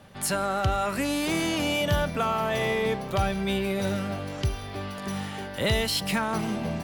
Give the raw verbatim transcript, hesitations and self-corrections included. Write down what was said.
Tarine, bleib bei mir. Ich kann